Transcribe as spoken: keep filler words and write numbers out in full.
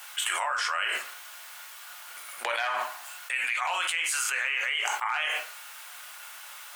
It's too harsh, right? What now? In all the cases that, hey, hey, I...